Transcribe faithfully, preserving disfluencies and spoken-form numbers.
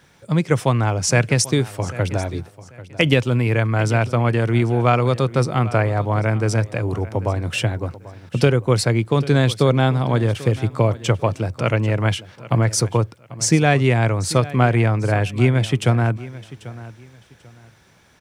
A mikrofonnál a szerkesztő Farkas Dávid. Egyetlen éremmel zárt a magyar vívó válogatott az Antalyában rendezett Európa-bajnokságon. A törökországi kontinens tornán a magyar férfi kardcsapat lett aranyérmes, a megszokott Szilágyi Áron, Szatmári András, Gémesi Csanád